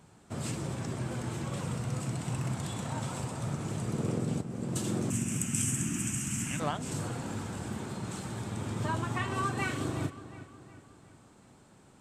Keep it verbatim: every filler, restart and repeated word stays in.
Lang. Sama kan orang.